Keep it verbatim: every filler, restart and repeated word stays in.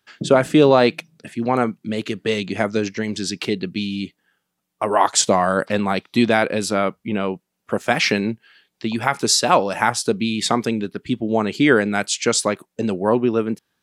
So I feel like if you want to make it big, you have those dreams as a kid to be a rock star and like do that as a, you know, profession that you have to sell. It has to be something that the people want to hear. And that's just like in the world we live in.